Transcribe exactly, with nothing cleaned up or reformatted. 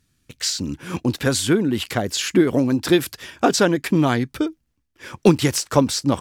Echsen und Persönlichkeitsstörungen trifft, als eine Kneipe? Und jetzt kommst noch